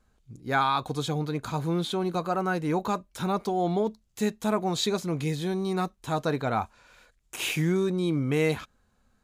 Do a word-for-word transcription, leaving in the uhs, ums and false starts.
いやー今年は本当に花粉症にかからないでよかったなと思ってたら、このしがつの下旬になったあたりから急に目